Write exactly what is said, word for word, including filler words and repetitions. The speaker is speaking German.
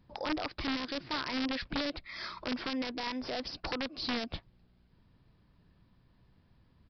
und auf Teneriffa eingespielt und von der Band selbst produziert.